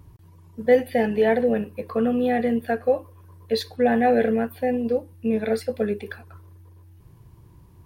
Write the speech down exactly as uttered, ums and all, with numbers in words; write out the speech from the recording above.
Beltzean diharduen ekonomiarentzako eskulana bermatzen du migrazio politikak.